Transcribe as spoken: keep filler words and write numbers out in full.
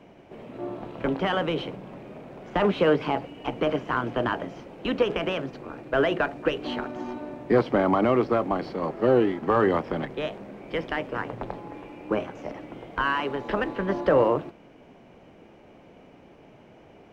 From television. Some shows have, have better sounds than others. You take that M Squad. Well, they got great shots. Yes, ma'am. I noticed that myself. Very, very authentic. Yeah, just like life. Well, sir, I was coming from the store.